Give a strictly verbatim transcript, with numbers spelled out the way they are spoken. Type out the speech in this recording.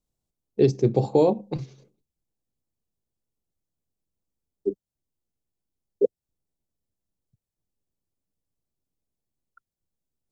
Et c'était pourquoi?